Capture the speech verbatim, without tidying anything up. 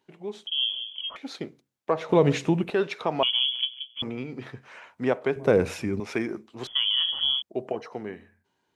gostoso. Porque assim, particularmente tudo que é de camarão pra mim me apetece. Eu não sei. Você ou pode comer?